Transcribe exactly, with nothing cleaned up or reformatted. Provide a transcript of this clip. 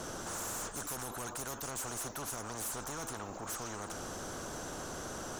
Y como cualquier otra solicitud administrativa tiene un curso y una